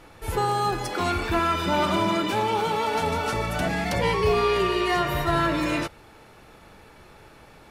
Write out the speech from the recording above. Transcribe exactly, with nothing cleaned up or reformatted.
כל כך העונות, אני יפה היא